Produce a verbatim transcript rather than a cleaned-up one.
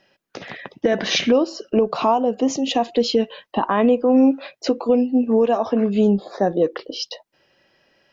Der Beschluss, lokale wissenschaftliche Vereinigungen zu gründen, wurde auch in Wien verwirklicht.